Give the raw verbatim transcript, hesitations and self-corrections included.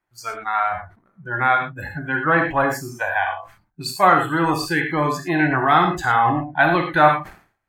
and uh, they're not they're great places to have. As far as real estate goes in and around town, I looked up